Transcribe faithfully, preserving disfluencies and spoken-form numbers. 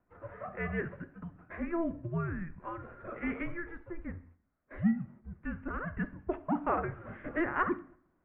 And it's pale blue. On, and you're just thinking, his design is fun. And I